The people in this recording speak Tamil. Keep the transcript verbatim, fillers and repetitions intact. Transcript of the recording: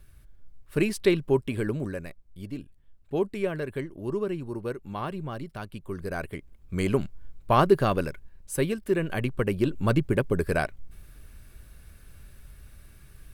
ஃப்ரீஸ்டைல் போட்டிகளும் உள்ளன, இதில் போட்டியாளர்கள் ஒருவரை ஒருவர் மாறி மாறி தாக்கிக் கொள்கிறார்கள், மேலும் பாதுகாவலர் செயல்திறன் அடிப்படையில் மதிப்பிடப்படுகிறார்.